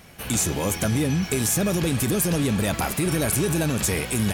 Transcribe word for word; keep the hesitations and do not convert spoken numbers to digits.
Y su voz también, el sábado veintidós de noviembre a partir de las diez de la noche en la